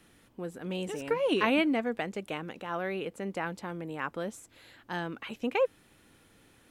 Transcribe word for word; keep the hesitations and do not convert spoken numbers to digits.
was amazing. It was great. I had never been to Gamut Gallery. It's in downtown Minneapolis. Um, I think I